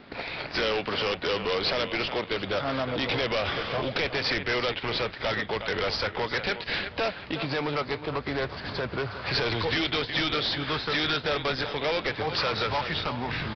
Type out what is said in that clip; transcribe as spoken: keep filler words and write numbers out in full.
უბრალოდ სანაპიროს კორტებიდან იქნება უკეთესი, ბევრად უბრალოდ კარგი კორტები, რაც საკვაკეთებთ და იქ ზემოთ რა კეთდება კიდე ცენტრი. ეს ჯუდოს ჯუდოს ჯუდოს დარბაზი ხო გავაკეთებთ სადაც?